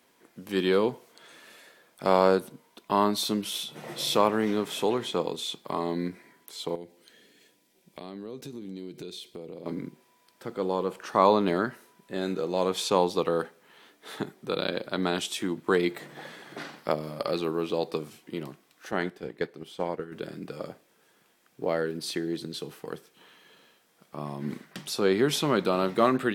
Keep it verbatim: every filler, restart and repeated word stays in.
video uh, on some soldering of solar cells. Um, so I'm relatively new at this, but um, took a lot of trial and error and a lot of cells that are that I, I managed to break uh, as a result of you know trying to get them soldered and uh, wired in series and so forth. Um, so here's some I've done. I've gone pretty